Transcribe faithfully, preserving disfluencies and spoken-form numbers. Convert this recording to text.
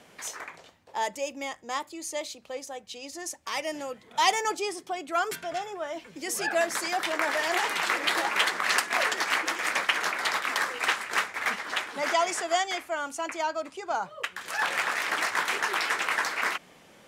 Uh, Dave Ma Matthews says she plays like Jesus. I didn't know. I didn't know Jesus played drums, but anyway, you see Garcia from Havana. Nayeli Cervene from Santiago de Cuba.